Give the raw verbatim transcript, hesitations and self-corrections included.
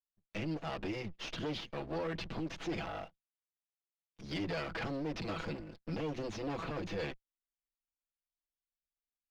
n a b award punkt c h. Jeder kann mitmachen. Melden Sie noch heute.